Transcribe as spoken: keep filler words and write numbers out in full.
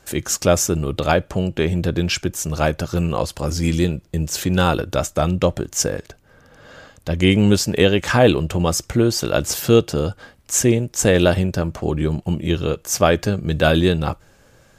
F X-Klasse nur drei Punkte hinter den Spitzenreiterinnen aus Brasilien ins Finale, das dann doppelt zählt. Dagegen müssen Erik Heil und Thomas Plößl als Vierte zehn Zähler hinterm Podium um ihre zweite Medaille nappen.